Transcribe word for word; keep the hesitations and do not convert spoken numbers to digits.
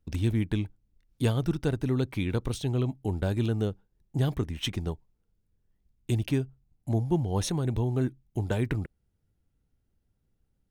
പുതിയ വീട്ടിൽ യാതൊരു തരത്തിലുള്ള കീടപ്രശ്നങ്ങളും ഉണ്ടാകില്ലെന്ന് ഞാൻ പ്രതീക്ഷിക്കുന്നു. എനിക്ക് മുമ്പ് മോശം അനുഭവങ്ങൾ ഉണ്ടായിട്ടുണ്ട്.